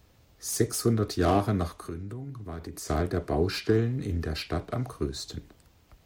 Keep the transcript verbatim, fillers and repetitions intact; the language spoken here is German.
Sechshundert Jahre nach Gründung war die Zahl der Baustellen in der Stadt am größten.